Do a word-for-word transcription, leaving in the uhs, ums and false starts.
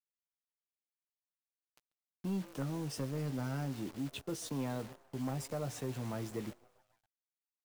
Então, isso é verdade. E tipo assim, a- por mais que elas sejam mais delicadas,